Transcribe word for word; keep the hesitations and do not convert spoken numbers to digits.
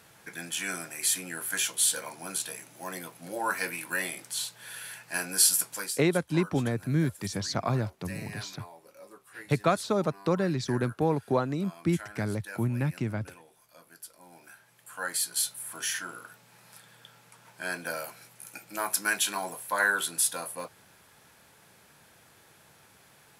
And in June, a senior official said on Wednesday, warning of more heavy rains. And this is the place. Eivät lipuneet myyttisessä ajattomuudessa. He katsoivat todellisuuden polkua niin pitkälle kuin näkivät. And uh, not to mention all the fires and stuff up.